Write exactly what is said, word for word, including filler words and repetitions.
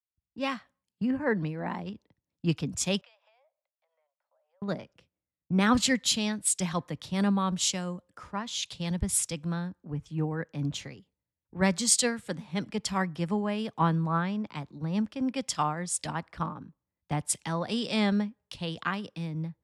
Yeah, you heard me right. You can take a lick. Now's your chance to help the Canna Mom Show crush cannabis stigma with your entry. Register for the Hemp Guitar giveaway online at lamkin guitars dot com. That's L A M K I N